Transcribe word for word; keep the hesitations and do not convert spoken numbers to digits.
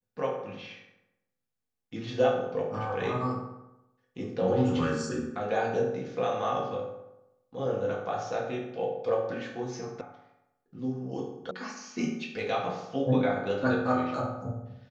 própolis. Eles davam própolis pra ele. Ah, Então a bom gente, demais isso aí. a garganta inflamava, mano, era passar aquele pó- própolis concentrado no outro cacete, pegava fogo a garganta depois.